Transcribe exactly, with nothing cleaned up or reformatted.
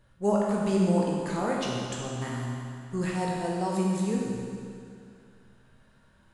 What could be more encouraging to a man who had her love in view?